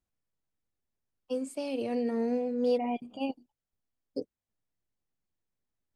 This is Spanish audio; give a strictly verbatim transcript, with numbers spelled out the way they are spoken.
En serio, no, mira, es que